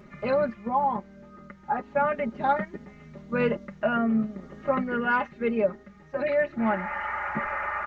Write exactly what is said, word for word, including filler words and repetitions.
It was wrong. I found a ton with um from the last video. So here's one.